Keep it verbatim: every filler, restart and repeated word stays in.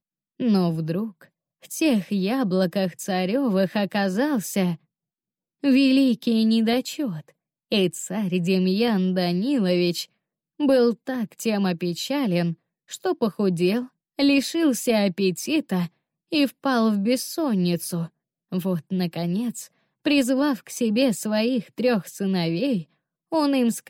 Но вдруг в тех яблоках царевых оказался великий недочет, и царь Демьян Данилович был так тем опечален, что похудел, лишился аппетита и впал в бессонницу. Вот, наконец, призвав к себе своих трех сыновей, он им сказал: